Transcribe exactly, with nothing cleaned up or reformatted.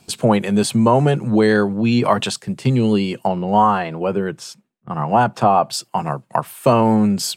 this point, in this moment where we are just continually online, whether it's on our laptops, on our, our phones,